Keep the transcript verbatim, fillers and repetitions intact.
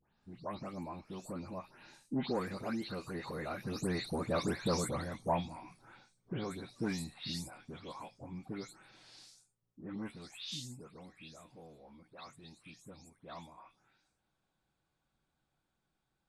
帮上个忙，有困的话，如果以后他立刻可以回来，这个对国家对社会都很有帮忙。最后就振兴了，就说好，我们这个有没有什么新的东西，然后我们加进去，政府加码。